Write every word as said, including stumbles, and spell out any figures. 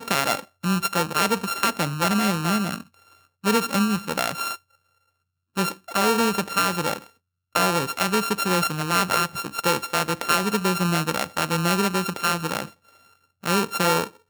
about it. And you go, why did this happen? What am I learning? What is in me for this? There's always a positive. Always. Every situation, the law of opposite states, for every positive there's a negative. For every negative there's a positive. Right? So